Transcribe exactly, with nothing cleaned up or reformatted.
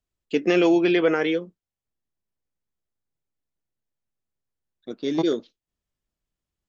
कितने लोगों के लिए बना रही हो? अकेली हो?